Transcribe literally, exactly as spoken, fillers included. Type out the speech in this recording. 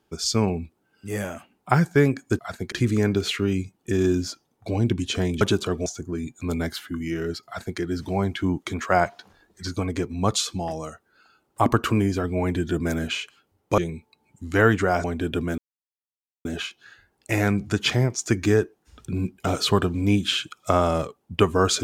soon. Yeah. I think that I think the T V industry is going to be changed. Budgets are going to in the next few years. I think it is going to contract. It is going to get much smaller. Opportunities are going to diminish, but very drastically going to diminish. And the chance to get uh, sort of niche uh, diversity